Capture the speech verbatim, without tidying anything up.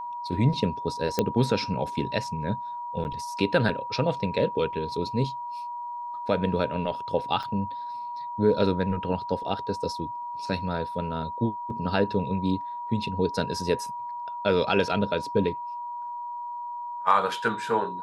so Hühnchenbrust esse, du musst ja schon auch viel essen, ne? Und es geht dann halt auch schon auf den Geldbeutel, so ist nicht. Vor allem, wenn du halt auch noch drauf achten will, also wenn du noch drauf achtest, dass du, sag ich mal, von einer guten Haltung irgendwie Hühnchen holst, dann ist es jetzt also alles andere als billig. Ja, das stimmt schon.